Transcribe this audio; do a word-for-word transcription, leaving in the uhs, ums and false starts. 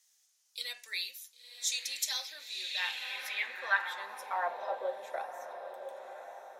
In a brief, she detailed her view that museum collections are a public trust.